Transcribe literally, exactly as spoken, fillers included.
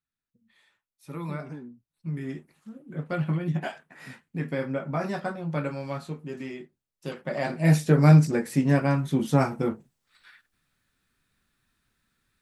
Seru nggak di apa namanya di Pemda banyak kan yang pada mau masuk jadi C P N S cuman seleksinya kan susah tuh.